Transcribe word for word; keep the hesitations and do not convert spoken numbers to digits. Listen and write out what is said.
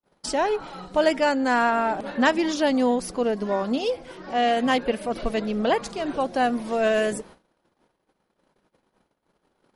Dzisiaj polega na nawilżeniu skóry dłoni, e, najpierw odpowiednim mleczkiem, potem w